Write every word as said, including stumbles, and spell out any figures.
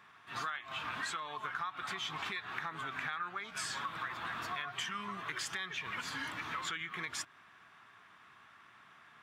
Right. So the competition kit comes with counterweights and two extensions. So you can extend